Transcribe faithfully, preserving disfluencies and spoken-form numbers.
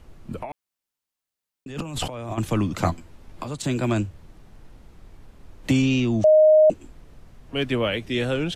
Netundertrøjer og en forlud kam. Og så tænker man, det er jo... Men det var ikke det, jeg havde ønsket.